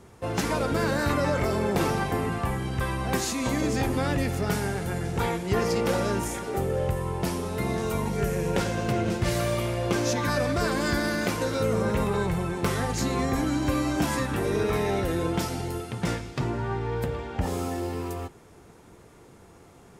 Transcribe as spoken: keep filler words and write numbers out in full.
She got a mind of her own, and she uses it mighty fine. Yes, she does. Oh, yeah. She got a mind of her own, and she uses it well.